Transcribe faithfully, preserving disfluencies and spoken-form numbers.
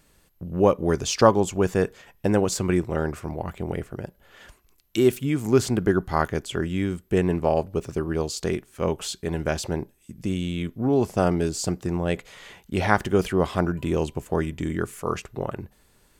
what were the struggles with it, and then what somebody learned from walking away from it. If you've listened to BiggerPockets or you've been involved with other real estate folks in investment, the rule of thumb is something like you have to go through one hundred deals before you do your first one.